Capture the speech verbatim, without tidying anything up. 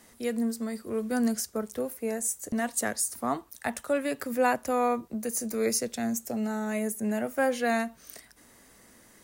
Jednym z moich ulubionych sportów jest narciarstwo, aczkolwiek w lato decyduję się często na jazdę na rowerze.